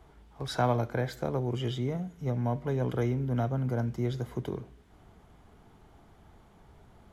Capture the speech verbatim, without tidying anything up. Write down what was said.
Alçava la cresta a la burgesia i el moble i el raïm donaven garanties de futur.